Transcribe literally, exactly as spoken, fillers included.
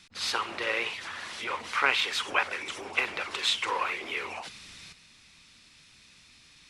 Someday, your precious weapons will end up destroying you.